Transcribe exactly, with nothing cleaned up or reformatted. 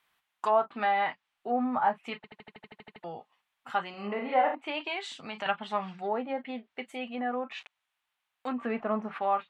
geht man um, als die Person, die quasi nicht in dieser Beziehung ist, mit einer Person, die in diese Beziehung reinrutscht und so weiter und so fort.